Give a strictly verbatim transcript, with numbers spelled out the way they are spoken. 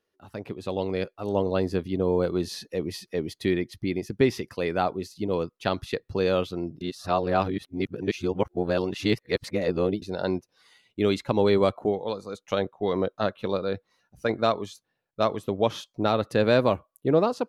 I think it was along the along the lines of, you know, it was it was it was too experienced. So basically, that was, you know, championship players and Saliahus and and you know, he's come away with a quote. Let's let's try and quote him accurately. I think that was that was the worst narrative ever. You know, that's a